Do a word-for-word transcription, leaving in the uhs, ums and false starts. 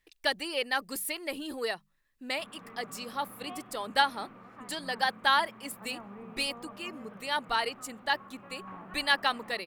ਕਦੇ ਇੰਨਾ ਗੁੱਸੇ ਨਹੀਂ ਹੋਇਆ! ਮੈਂ ਇੱਕ ਅਜਿਹਾ ਫਰਿੱਜ ਚਾਹੁੰਦਾ ਹਾਂ ਜੋ ਲਗਾਤਾਰ ਇਸ ਦੇ ਬੇਤੁਕੇ ਮੁੱਦਿਆਂ ਬਾਰੇ ਚਿੰਤਾ ਕੀਤੇ ਬਿਨਾਂ ਕੰਮ ਕਰੇ।